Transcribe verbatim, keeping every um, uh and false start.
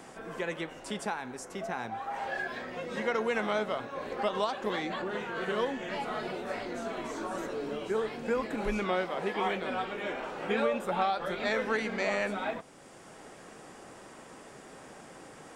You gotta give tea time. It's tea time. You gotta win him over. But luckily, Bill, Bill, Bill can win them over. He can win them. He wins the hearts of every man.